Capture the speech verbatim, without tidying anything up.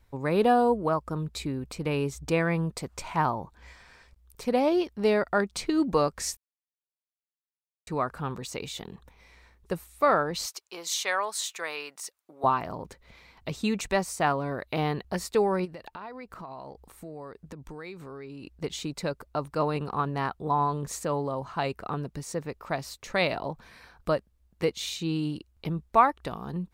Rado, welcome to today's Daring to Tell. Today, there are two books to our conversation. The first is Cheryl Strayed's Wild, a huge bestseller and a story that I recall for the bravery that she took of going on that long solo hike on the Pacific Crest Trail, but that she embarked on